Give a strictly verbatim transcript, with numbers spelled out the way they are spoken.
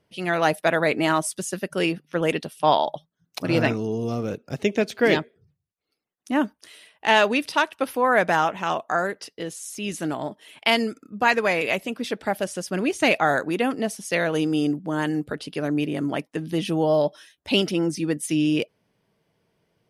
making our life better right now, specifically related to fall. What do you think? I love it. I think that's great. Yeah. yeah. Uh, we've talked before about how art is seasonal. And by the way, I think we should preface this. When we say art, we don't necessarily mean one particular medium, like the visual paintings you would see